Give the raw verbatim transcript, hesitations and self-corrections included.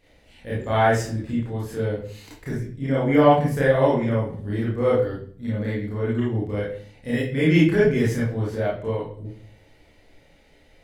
advice to the people to, because, you know, we all can say, oh, you know, read a book or, you know, maybe go to Google, but, and it, maybe it could be as simple as that, but